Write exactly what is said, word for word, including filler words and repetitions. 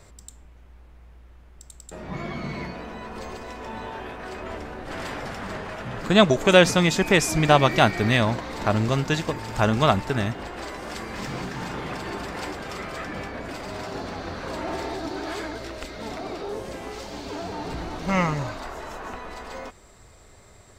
그냥 목표 달성에 실패했습니다 밖에 안 뜨네요. 다른 건 뜨지, 다른 건 안 뜨네.